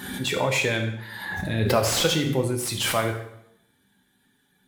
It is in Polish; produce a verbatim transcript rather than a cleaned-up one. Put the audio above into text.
pięć osiem, ta z trzeciej pozycji, czwarta